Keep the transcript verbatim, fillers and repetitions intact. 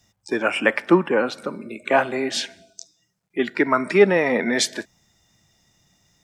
de las lecturas dominicales, el que mantiene en este